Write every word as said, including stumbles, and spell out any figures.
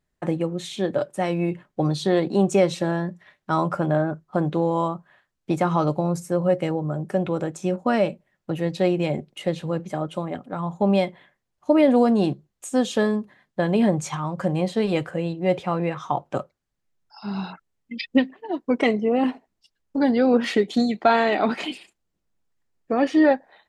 的优势的，在于我们是应届生，然后可能很多比较好的公司会给我们更多的机会，我觉得这一点确实会比较重要。然后后面后面如果你自身能力很强，肯定是也可以越跳越好的。啊，我感觉我感觉我水平一般呀，我感觉主要是